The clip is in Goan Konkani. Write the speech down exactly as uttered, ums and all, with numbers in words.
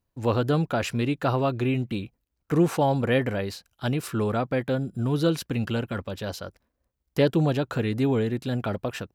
वहदम Kashmiri kahwa green tea, Truefarm red rice आनी फ्लोरा पॅटर्न नोजल स्प्रिंकलर काडपाचे आसात, ते तूं म्हज्या खरेदी वळेरेंतल्यान काडपाक शकता?